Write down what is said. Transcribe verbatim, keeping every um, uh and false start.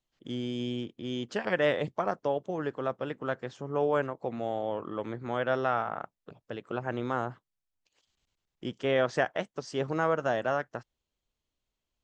Y, y chévere, es para todo público la película, que eso es lo bueno, como lo mismo era la, las películas animadas. Y que, o sea, esto sí es una verdadera adaptación